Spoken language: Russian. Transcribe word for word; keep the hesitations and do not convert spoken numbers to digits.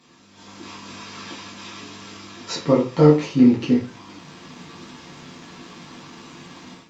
спартак химки